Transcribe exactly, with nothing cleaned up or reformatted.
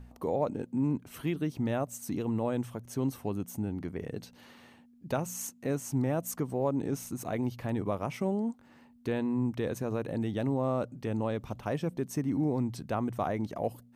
Abgeordneten Friedrich Merz zu ihrem neuen Fraktionsvorsitzenden gewählt. Dass es Merz geworden ist, ist eigentlich keine Überraschung, denn der ist ja seit Ende Januar der neue Parteichef der C D U und damit war eigentlich auch